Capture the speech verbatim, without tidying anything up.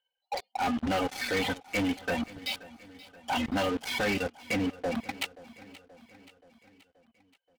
I'm not afraid of anything. I'm not afraid of anything.